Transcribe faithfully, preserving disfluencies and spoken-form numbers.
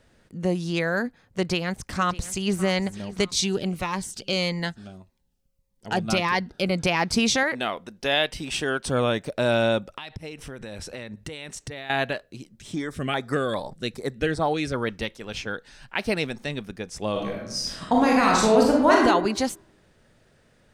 the year, the dance comp dance season nope. that you invest in no. a dad in a dad t-shirt? No, the dad t-shirts are like, uh, I paid for this, and dance dad here for my girl. Like, it, there's always a ridiculous shirt. I can't even think of the good slogans. Oh my gosh, what was the one though? We just